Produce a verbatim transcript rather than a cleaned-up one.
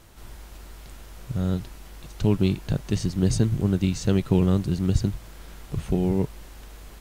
and it's told me that this is missing, one of these semicolons is missing before